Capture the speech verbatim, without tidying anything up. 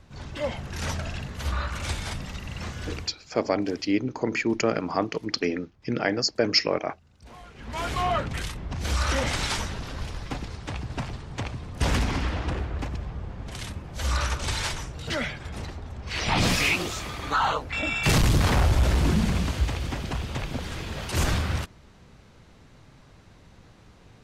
Bit verwandelt jeden Computer im Handumdrehen in eine Spam-Schleuder.